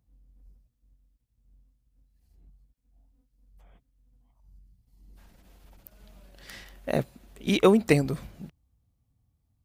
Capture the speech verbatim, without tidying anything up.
É, e eu entendo.